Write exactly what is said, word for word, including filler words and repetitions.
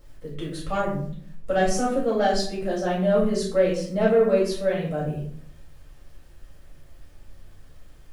The Duke's pardon, but I suffer the less because I know his grace never waits for anybody.